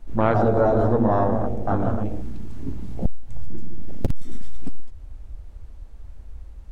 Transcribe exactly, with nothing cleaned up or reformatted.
mais levados do mal. Amém.